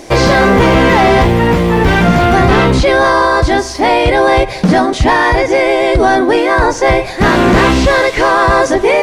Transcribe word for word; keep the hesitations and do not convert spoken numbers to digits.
Why don't you all just fade away? Don't try to dig what we all say. I'm not trying to cause a big